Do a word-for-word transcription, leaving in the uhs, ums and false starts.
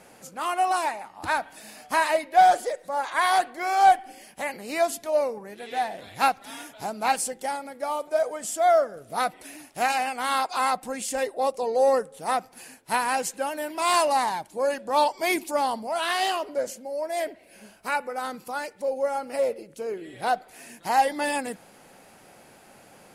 It's not allowed. He does it for our good and His glory today. And that's the kind of God that we serve. And I, I appreciate what the Lord has done in my life, where He brought me from, where I am this morning. But I'm thankful where I'm headed to. Amen.